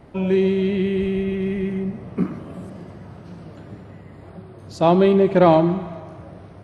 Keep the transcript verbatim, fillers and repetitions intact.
सामीन इकराम,